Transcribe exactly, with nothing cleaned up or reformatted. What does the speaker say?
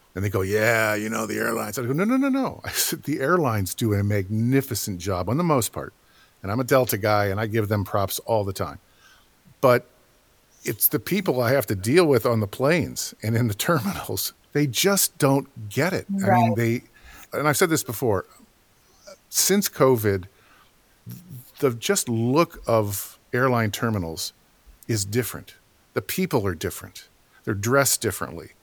And they go, yeah, you know, the airlines. I go, no, no, no, no. I said, the airlines do a magnificent job on the most part. And I'm a Delta guy, and I give them props all the time. But it's the people I have to deal with on the planes and in the terminals. They just don't get it. Right. I mean, they, and I've said this before, since COVID, the just look of airline terminals is different. The people are different. They're dressed differently.